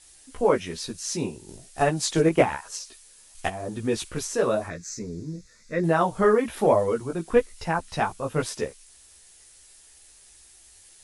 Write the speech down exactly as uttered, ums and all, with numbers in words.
Porges had seen, and stood aghast, and Miss Priscilla had seen, and now hurried forward with a quick tap tap of her stick.